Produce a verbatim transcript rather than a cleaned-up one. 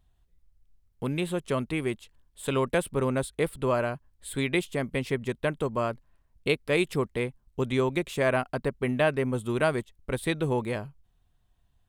ਉੱਨੀ ਸੌ ਚੌਂਤੀ ਵਿੱਚ ਸਲੋਟਸਬਰੋਨਸ ਇਫ ਦੁਆਰਾ ਸਵੀਡਿਸ਼ ਚੈਂਪੀਅਨਸ਼ਿਪ ਜਿੱਤਣ ਤੋਂ ਬਾਅਦ, ਇਹ ਕਈ ਛੋਟੇ ਉਦਯੋਗਿਕ ਸ਼ਹਿਰਾਂ ਅਤੇ ਪਿੰਡਾਂ ਦੇ ਮਜ਼ਦੂਰਾਂ ਵਿੱਚ ਪ੍ਰਸਿੱਧ ਹੋ ਗਿਆ।